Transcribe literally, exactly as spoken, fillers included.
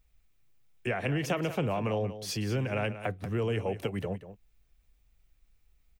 Yeah, Henrique's having a phenomenal season, and I, I really hope that we don't